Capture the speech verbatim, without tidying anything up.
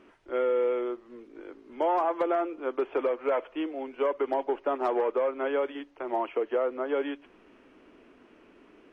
ما اولا به اصطلاح رفتیم اونجا، به ما گفتن هوادار نیارید، تماشاگر نیارید.